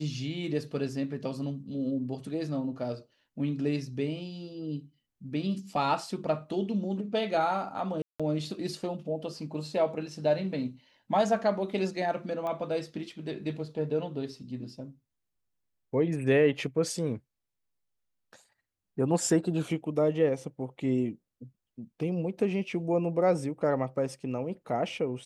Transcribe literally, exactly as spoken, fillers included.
gírias, por exemplo, ele tá usando um, um português não, no caso, um inglês bem bem fácil para todo mundo pegar a manha. Então, isso, isso foi um ponto assim crucial para eles se darem bem. Mas acabou que eles ganharam o primeiro mapa da Spirit e de- depois perderam dois seguidos, sabe? Pois é, e tipo assim, eu não sei que dificuldade é essa, porque tem muita gente boa no Brasil, cara, mas parece que não encaixa os